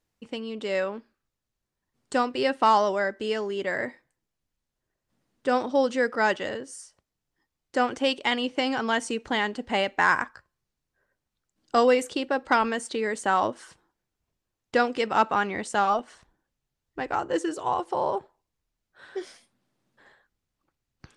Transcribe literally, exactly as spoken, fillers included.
Everything you do. Don't be a follower, be a leader. Don't hold your grudges. Don't take anything unless you plan to pay it back. Always keep a promise to yourself. Don't give up on yourself. My God, this is awful.